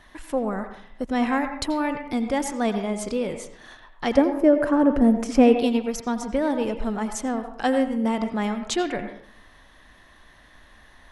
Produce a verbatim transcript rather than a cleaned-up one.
For, with my heart torn and desolated as it is, I don't feel called upon to take any responsibility upon myself other than that of my own children.